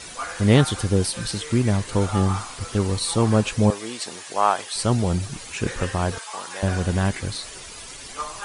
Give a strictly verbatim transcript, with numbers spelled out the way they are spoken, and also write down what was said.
In answer to this, Missus Greenough told him that there was so much more reason why someone should provide the poor man with a mattress.